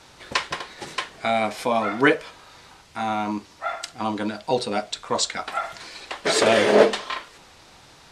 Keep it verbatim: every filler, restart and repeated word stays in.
uh, file rip, um, and I'm going to alter that to crosscut. So